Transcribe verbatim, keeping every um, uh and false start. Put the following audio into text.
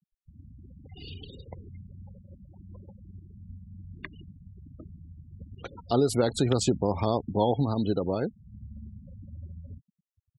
Alles Werkzeug, was Sie brauchen, haben Sie dabei.